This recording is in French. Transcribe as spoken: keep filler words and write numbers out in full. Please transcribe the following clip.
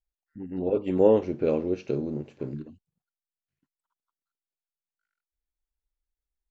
Moi, dis-moi, je vais pas y rejouer, je t'avoue, donc tu peux me dire.